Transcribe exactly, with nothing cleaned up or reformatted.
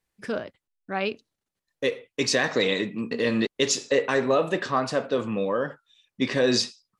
could, right? It, exactly. And it's, it, I love the concept of more, because